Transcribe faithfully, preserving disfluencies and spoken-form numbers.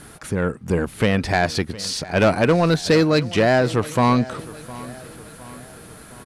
They're they're fantastic. It's I don't I don't want to say like jazz or funk.